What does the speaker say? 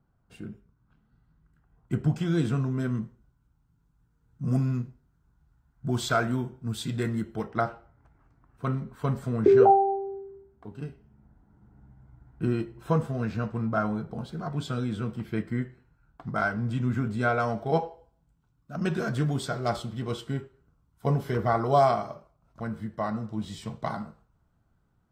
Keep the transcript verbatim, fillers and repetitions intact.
Et pour qui raison nous-mêmes, moun Bosalio, nous ces derniers potes là, font font font gens, ok? Et font font gens pour nous bailler une réponse. C'est pas pour cette raison qui fait que, bah, me dit nous aujourd'hui là encore, la mettre Radio Bossal là sous pied parce que faut nous faire valoir point de vue par nous, position par nous.